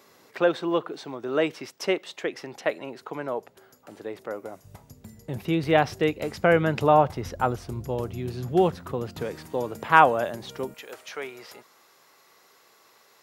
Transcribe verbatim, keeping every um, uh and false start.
Closer look at some of the latest tips, tricks and techniques coming up on today's programme. Enthusiastic experimental artist Alison Board uses watercolours to explore the power and structure of trees.